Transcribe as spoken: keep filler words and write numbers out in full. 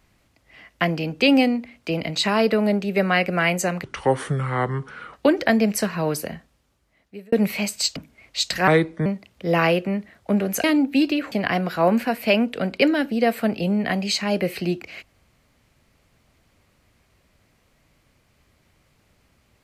An den Dingen, den Entscheidungen, die wir mal gemeinsam getroffen haben und an dem Zuhause. Wir würden feststellen, streiten, leiden und uns erinnern, wie die in einem Raum verfängt und immer wieder von innen an die Scheibe fliegt.